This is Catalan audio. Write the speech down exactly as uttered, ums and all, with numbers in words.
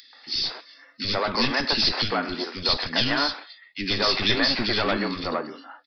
de la corneta xisclant dels canyars i del silenci de la llum de la lluna.